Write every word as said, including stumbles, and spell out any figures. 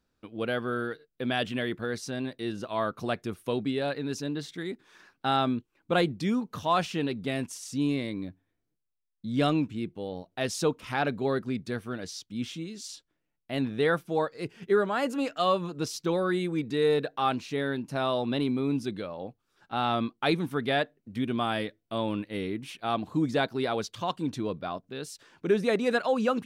whatever imaginary person is our collective phobia in this industry. Um, but I do caution against seeing young people as so categorically different a species. And therefore, it, it reminds me of the story we did on Share and Tell many moons ago. Um, I even forget, due to my own age, um, who exactly I was talking to about this. But it was the idea that, oh, young